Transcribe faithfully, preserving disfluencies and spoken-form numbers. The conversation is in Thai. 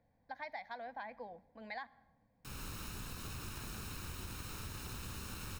แล้วใครจ่ายค่ารถไฟฟ้าให้กูมึงไหมล่ะ